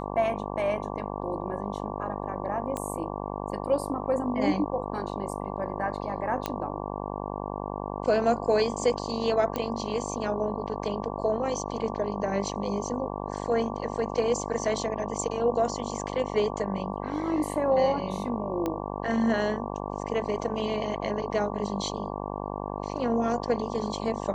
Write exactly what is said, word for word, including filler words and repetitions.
pede, pede o tempo todo, mas a gente não para para agradecer. Você trouxe uma coisa muito É. importante na espiritualidade, que é a gratidão. Foi uma coisa que eu aprendi, assim, ao longo do tempo com a espiritualidade mesmo, foi, foi ter esse processo de agradecer. Eu gosto de escrever também. Ah, isso é É, ótimo! aham, escrever também é, é legal pra gente, enfim, é um ato ali que a gente reforça.